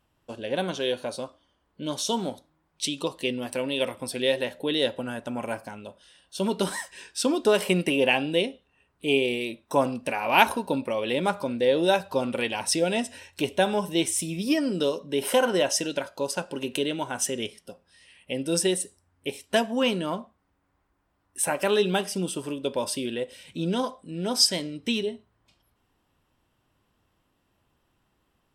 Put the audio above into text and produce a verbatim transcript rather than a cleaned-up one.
la gran mayoría de los casos, no somos chicos que nuestra única responsabilidad es la escuela y después nos estamos rascando. Somos, to- somos toda gente grande, eh, con trabajo, con problemas, con deudas, con relaciones, que estamos decidiendo dejar de hacer otras cosas porque queremos hacer esto. Entonces, está bueno sacarle el máximo usufructo posible y no, no sentir